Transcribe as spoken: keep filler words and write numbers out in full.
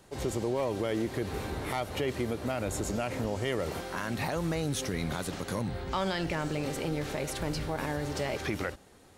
of the world where you could have J P McManus as a national hero. And how mainstream has it become? Online gambling is in your face twenty-four hours a day. People are